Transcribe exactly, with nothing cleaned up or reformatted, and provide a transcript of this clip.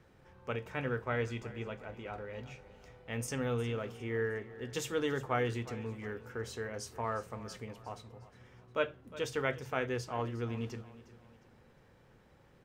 but it kind of requires you to be like at the outer edge. And similarly, like here, it just really requires you to move your cursor as far from the screen as possible. But just to rectify this, all you really need to